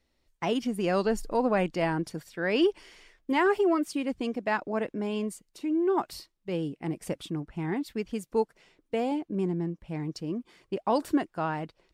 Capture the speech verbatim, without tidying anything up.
Eight is the eldest, all the way down to three. Now he wants you to think about what it means to not be an exceptional parent with his book, Bare Minimum Parenting, the ultimate guide